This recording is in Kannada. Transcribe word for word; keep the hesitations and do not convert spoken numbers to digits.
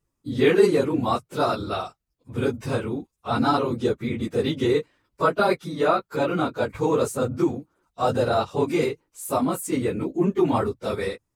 ಎಳೆಯರು ಮಾತ್ರ ಅಲ್ಲ, ವೃದ್ಧರು, ಅನಾರೋಗ್ಯ ಪೀಡಿತರಿಗೆ ಪಟಾಕಿಯ ಕರ್ಣ ಕಠೋರ ಸದ್ದು, ಅದರ ಹೊಗೆ ಸಮಸ್ಯೆಯನ್ನು ಉಂಟುಮಾಡುತ್ತವೆ.